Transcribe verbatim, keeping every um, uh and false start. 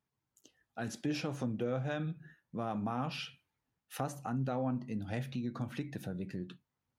Als Bischof von Durham war Marsh fast andauernd in heftige Konflikte verwickelt.